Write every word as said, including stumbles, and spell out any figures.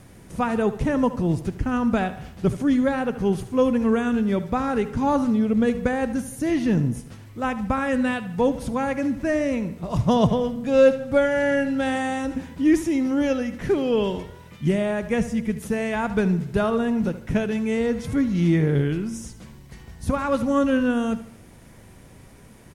phytochemicals to combat the free radicals floating around in your body, causing you to make bad decisions, like buying that Volkswagen thing. Oh, good burn, man. You seem really cool. Yeah, I guess you could say I've been dulling the cutting edge for years. So I was wondering, uh,